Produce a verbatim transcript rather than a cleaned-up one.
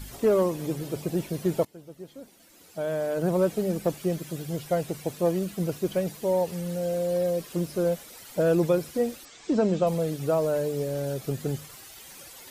takiego zabezpieczyliśmy kilka przejść dla pieszych. Rewelacyjnie został przyjęty przez mieszkańców, poprawiliśmy bezpieczeństwo przy ulicy Lubelskiej i zamierzamy iść dalej tym, tym